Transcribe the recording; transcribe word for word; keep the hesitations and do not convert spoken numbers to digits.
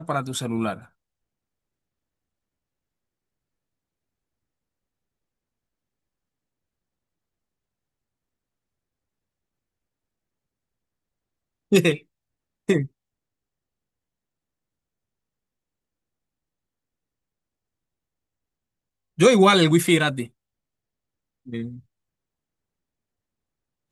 para tu celular. Yo igual, el wifi gratis. Sí.